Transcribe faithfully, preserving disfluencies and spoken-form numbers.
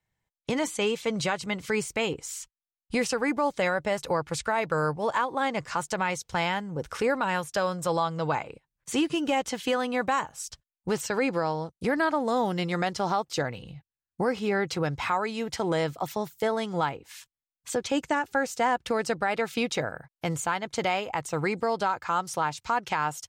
in a safe and judgment-free space. Your Cerebral therapist or prescriber will outline a customized plan with clear milestones along the way, so you can get to feeling your best. With Cerebral, you're not alone in your mental health journey. We're here to empower you to live a fulfilling life. So take that first step towards a brighter future and sign up today at Cerebral.com slash podcast